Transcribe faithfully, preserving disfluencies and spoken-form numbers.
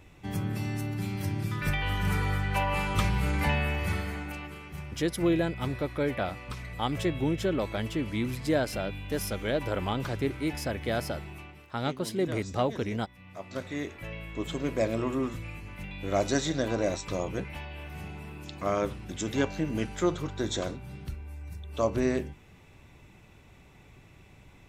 जेचवयल्यान आमकां कळटा, आमचे गोंयच्या लोकांचे व्ह्यूज जे आसात ते सगळ्या धर्मांखातीर एकसारके आसात, हांगा कसले भेदभाव करिनात। আপনাকে প্রথমে বেঙ্গালুরুর রাজাজি নগরে আসতে হবে, আর যদি আপনি মেট্রো ধরতে চান তবে